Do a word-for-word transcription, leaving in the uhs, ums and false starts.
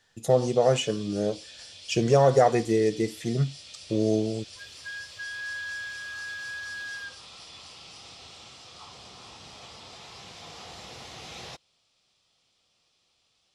Du temps libre, j'aime euh, j'aime bien regarder des, des films ou